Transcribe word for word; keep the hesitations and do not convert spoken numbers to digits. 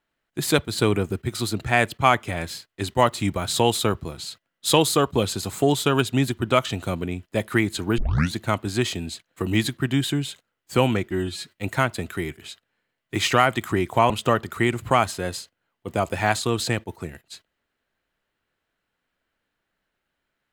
This episode of the Pixels and Pads podcast is brought to you by Soul Surplus. Soul Surplus is a full-service music production company that creates original music compositions for music producers, filmmakers, and content creators. They strive to create quality and start the creative process without the hassle of sample clearance.